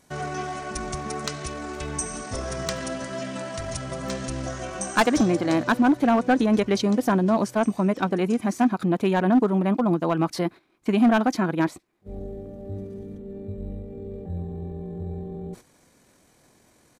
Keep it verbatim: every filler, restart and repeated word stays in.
Ajabi dinleyiciler, atmanlık tilavatlar diyen gepleşiğimiz anında Ustad Muhammed Abdülaziz Hassan hakkında teyyarlanan gurrun bilen kulunuzda olmakçı. Sizi hemralığa çağırıyarız.